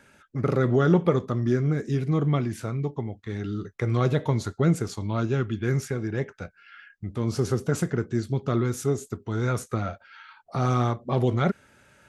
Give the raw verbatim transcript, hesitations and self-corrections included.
revuelo, pero también ir normalizando como que, el, que no haya consecuencias o no haya evidencia directa. Entonces, este secretismo tal vez este, puede hasta uh, abonar